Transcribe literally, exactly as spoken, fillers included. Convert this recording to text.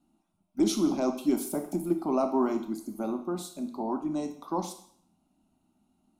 This will help you effectively collaborate with developers and coordinate cross